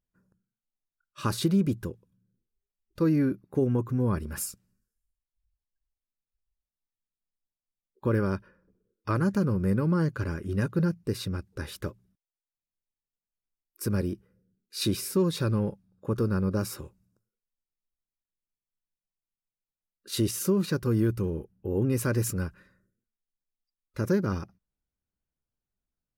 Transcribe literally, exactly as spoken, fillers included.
走り人という項目もあります。これはあなたの目の前からいなくなってしまった人、つまり失踪者のことなのだそう。失踪者というと大げさですが、例えば